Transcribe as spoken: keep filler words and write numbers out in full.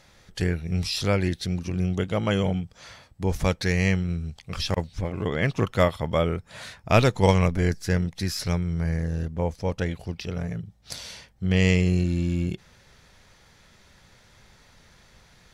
עם שלל עצים גדולים, וגם היום בהופעתיהם, עכשיו כבר לא אין כל כך, אבל עד הקורונה בעצם תיסלם בהופעות הייחוד שלהם. מ...